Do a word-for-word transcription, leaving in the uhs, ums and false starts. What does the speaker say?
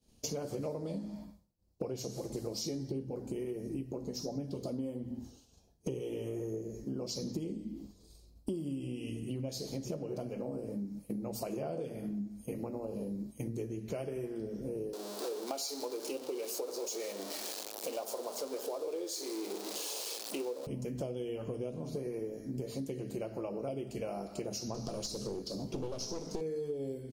se me hace enorme, por eso, porque lo siento y porque, y porque en su momento también eh, lo sentí, y, y una exigencia muy grande, ¿no? En, en no fallar, en, en, bueno, en, en dedicar el, el, el máximo de tiempo y esfuerzos en, en la formación de jugadores y, y bueno, intentar de rodearnos de, de gente que quiera colaborar y quiera, quiera sumar para este proyecto, ¿no? Tuve la suerte